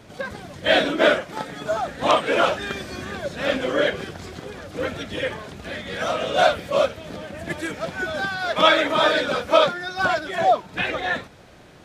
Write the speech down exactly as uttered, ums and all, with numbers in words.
In the middle, pump it up. In the rear, with the gear. Take it on the left foot. Mighty, mighty left foot.